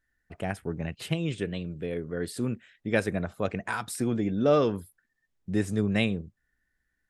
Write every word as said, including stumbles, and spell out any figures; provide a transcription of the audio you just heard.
We're gonna change the name very, very soon. You guys are gonna fucking absolutely love this new name.